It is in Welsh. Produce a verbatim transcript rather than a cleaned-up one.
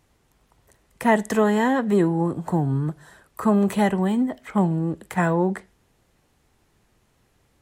Cardroia fyw cwm, cwm Cerwyn rhwng cawg.